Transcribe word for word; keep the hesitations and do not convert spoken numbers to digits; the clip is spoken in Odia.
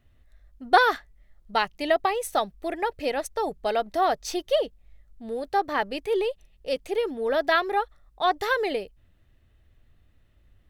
ବାଃ! ବାତିଲ ପାଇଁ ସମ୍ପୂର୍ଣ୍ଣ ଫେରସ୍ତ ଉପଲବ୍ଧ ଅଛି କି? ମୁଁ ତ ଭାବିଥିଲି ଏଥିରେ ମୂଳ ଦାମ୍‌ର ଅଧା ମିଳେ।